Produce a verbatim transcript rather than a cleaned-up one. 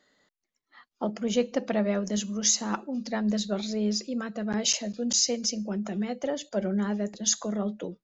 El projecte preveu desbrossar un tram d'esbarzers i mata baixa d'uns cent cinquanta metres per on ha de transcórrer el tub.